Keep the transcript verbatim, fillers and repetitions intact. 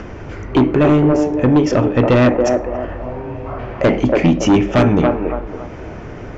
It blends a mix of debt and equity funding.